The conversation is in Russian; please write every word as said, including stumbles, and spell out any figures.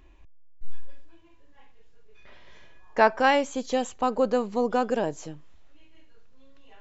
какая сейчас погода в волгограде